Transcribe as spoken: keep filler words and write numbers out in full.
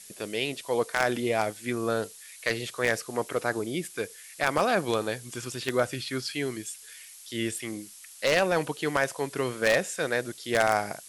também, de colocar ali a vilã que a gente conhece como uma protagonista, é a Malévola, né? Não sei se você chegou a assistir os filmes. Que, assim, ela é um pouquinho mais controversa, né, do que a,